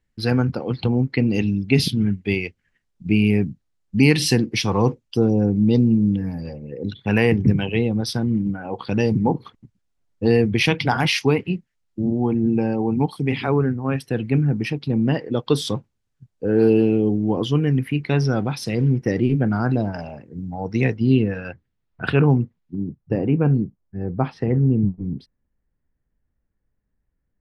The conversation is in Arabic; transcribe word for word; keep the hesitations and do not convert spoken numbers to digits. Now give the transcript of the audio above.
زي ما انت قلت ممكن الجسم بي بي بيرسل إشارات آه، من آه، الخلايا الدماغية مثلا أو خلايا المخ آه، بشكل عشوائي، وال- والمخ بيحاول إن هو يسترجمها بشكل ما إلى قصة. آه، وأظن إن في كذا بحث علمي تقريبا على المواضيع دي، آه، آخرهم تقريبا آه، بحث علمي